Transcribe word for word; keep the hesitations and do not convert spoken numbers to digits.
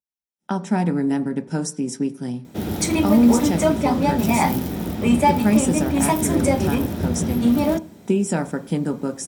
I'll try to remember to post these weekly. 출입문 오른쪽 벽면이나 의자 밑에 있는 비상 손잡이는 임의로 These are for Kindle books.